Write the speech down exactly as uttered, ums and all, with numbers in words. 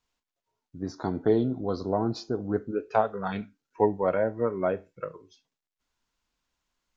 This campaign was launched with the tagline For Whatever Life Throws.